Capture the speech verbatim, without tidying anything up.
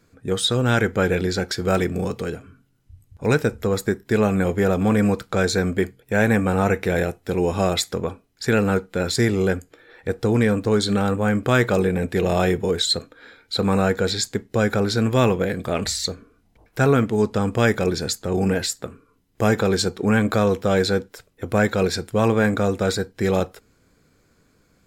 jossa on ääripäiden lisäksi välimuotoja. Oletettavasti tilanne on vielä monimutkaisempi ja enemmän arkeajattelua haastava, sillä näyttää sille, että uni on toisinaan vain paikallinen tila aivoissa, samanaikaisesti paikallisen valveen kanssa. Tällöin puhutaan paikallisesta unesta. Paikalliset unen kaltaiset ja paikalliset valveen kaltaiset tilat